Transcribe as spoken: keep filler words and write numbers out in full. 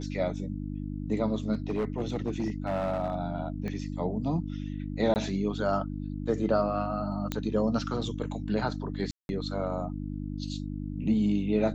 pues, que hacen. Digamos, mi anterior profesor de física, de física uno era así, o sea, te tiraba, te tiraba unas cosas súper complejas porque sí, o sea, y era